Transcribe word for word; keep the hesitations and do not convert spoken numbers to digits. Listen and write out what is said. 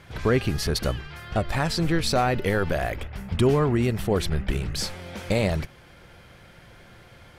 braking system, a passenger side airbag, door reinforcement beams, and